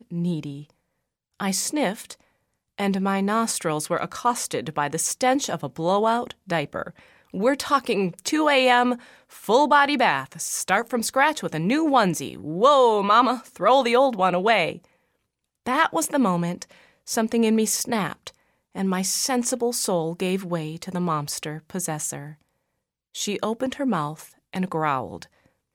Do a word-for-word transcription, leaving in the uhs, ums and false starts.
needy. I sniffed, and my nostrils were accosted by the stench of a blowout diaper. We're talking two a.m., full-body bath, start from scratch with a new onesie. Whoa, Mama, throw the old one away. That was the moment something in me snapped, and my sensible soul gave way to the momster possessor. She opened her mouth and growled.